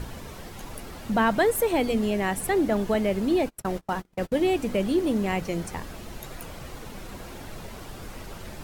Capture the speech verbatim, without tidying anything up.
Babansu Helen yana son dangwalar miyar tankwa da biredi dalilin yajinta.